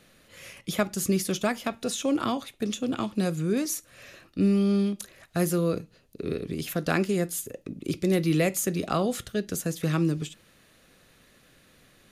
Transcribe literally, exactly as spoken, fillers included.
Ich habe das nicht so stark. Ich habe das schon auch. Ich bin schon auch nervös. Also ich verdanke jetzt, ich bin ja die Letzte, die auftritt. Das heißt, wir haben eine bestimmte